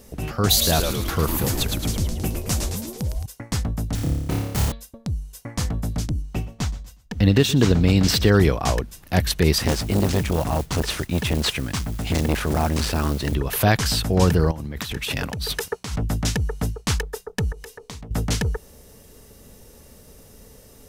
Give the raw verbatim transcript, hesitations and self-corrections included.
per step, per filter. In addition to the main stereo out, Xbase has individual outputs for each instrument, handy for routing sounds into effects or their own mixer channels.